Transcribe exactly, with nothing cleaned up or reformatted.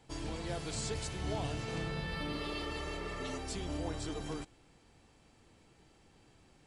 When you have the sixty-one, eighteen points in the first.